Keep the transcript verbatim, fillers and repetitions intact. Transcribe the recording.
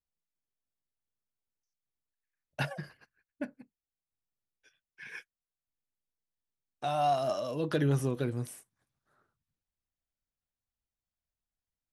ああ、わかります、わかります。